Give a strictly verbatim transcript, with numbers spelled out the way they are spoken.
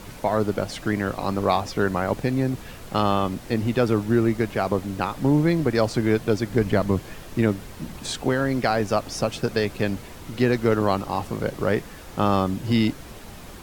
far the best screener on the roster, in my opinion. Um, and he does a really good job of not moving, but he also good, does a good job of, you know, squaring guys up such that they can get a good run off of it, right? Um, he